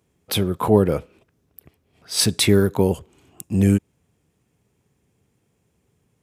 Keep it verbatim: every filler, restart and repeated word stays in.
to record a satirical news